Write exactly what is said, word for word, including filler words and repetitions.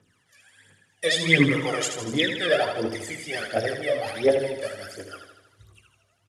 Es miembro correspondiente de la Pontificia Academia Mariana Internacional.